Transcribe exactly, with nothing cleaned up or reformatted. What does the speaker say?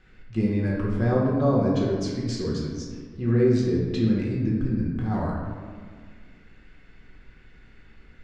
Gaining a profound knowledge of its resources, he raised it to an independent power.